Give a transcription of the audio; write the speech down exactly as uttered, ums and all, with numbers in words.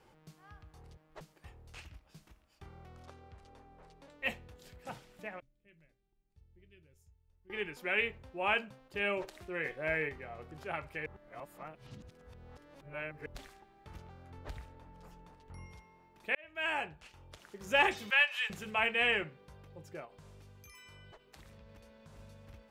Eh, God damn it. Hey, man. We can do this. We can do this. Ready? One, two, three. There you go. Good job, Kate. I'll find. Caveman! Exact vengeance in my name! Let's go.